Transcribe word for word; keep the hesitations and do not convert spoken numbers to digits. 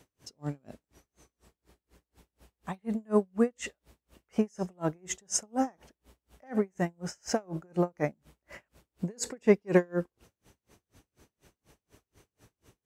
this ornament. I didn't know which piece of luggage to select. Everything was so good looking. This particular